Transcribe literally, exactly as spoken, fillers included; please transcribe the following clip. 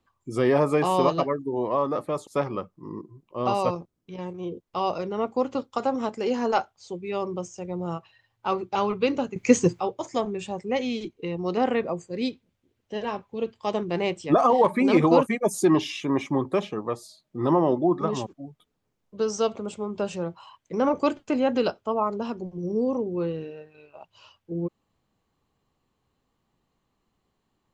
زيها زي اه السباحة لا. برضو، اه لا فيها سهلة. م- اه سهلة. اه يعني اه انما كرة القدم هتلاقيها لا صبيان بس يا جماعة، او او البنت هتتكسف، او اصلا مش هتلاقي مدرب او فريق تلعب كرة قدم بنات يعني. لا هو انما فيه هو كرة فيه بس مش مش منتشر، بس انما موجود، لا مش موجود. بالظبط مش منتشرة. انما كرة اليد لا طبعا لها جمهور و...